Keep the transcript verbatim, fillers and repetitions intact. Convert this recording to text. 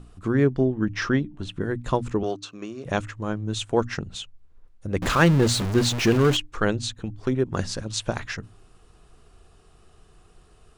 agreeable retreat was very comfortable to me after my misfortunes, and the kindness of this generous prince completed my satisfaction.